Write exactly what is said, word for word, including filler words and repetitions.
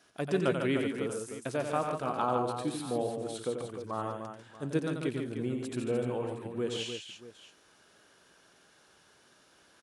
I did not agree with this, as I felt that our hour was too small for the scope of his mind, and did not give him the means to learn all he could wish.